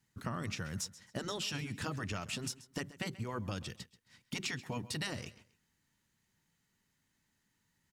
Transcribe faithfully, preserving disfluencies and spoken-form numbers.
car insurance, and they'll show you coverage options that fit your budget. Get your quote today